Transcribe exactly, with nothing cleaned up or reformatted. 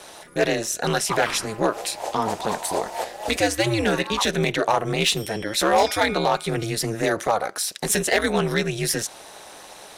That is, unless you've actually worked on the plant floor. Because then you know that each of the major automation vendors are all trying to lock you into using their products. And since everyone really uses